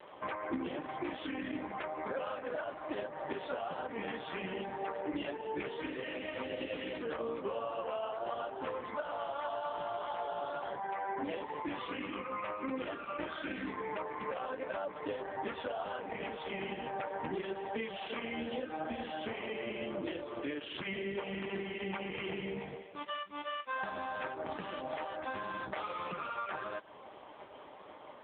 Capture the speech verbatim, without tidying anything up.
Не спеши, когда все спешат грешить, не спеши другого осуждать. Не спеши, не спеши, когда все спешат грешить, не спеши, не спеши, не спеши.